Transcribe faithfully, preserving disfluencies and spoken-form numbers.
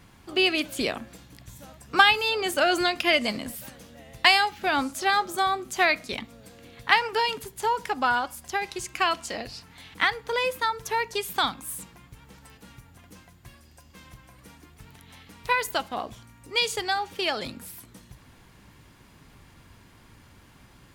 Be with you. My name is Öznur Karadeniz. I am from Trabzon, Turkey. I'm going to talk about Turkish culture and play some Turkish songs. First of all, national feelings.